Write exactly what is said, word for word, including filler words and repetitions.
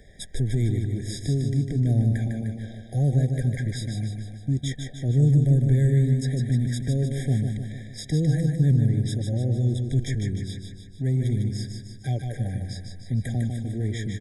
was pervaded with still deeper melancholy all that countryside, which, although the barbarians had been expelled from it, still had memories of all those butcheries, ravings, outcries, and conflagrations.